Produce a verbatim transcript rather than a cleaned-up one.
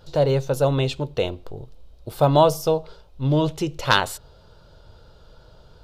tarefas ao mesmo tempo, o famoso multitask.